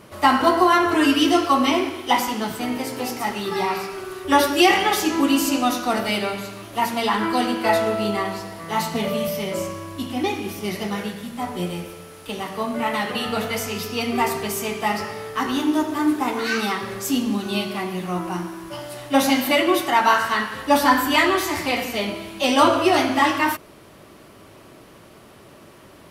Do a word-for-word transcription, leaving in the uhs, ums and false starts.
Tampoco han prohibido comer las inocentes pescadillas, los tiernos y purísimos corderos, las melancólicas lubinas, las perdices. ¿Y qué me dices de Mariquita Pérez, que la compran abrigos de seiscientas pesetas, habiendo tanta niña sin muñeca ni ropa? Los enfermos trabajan, los ancianos ejercen, el opio en tal café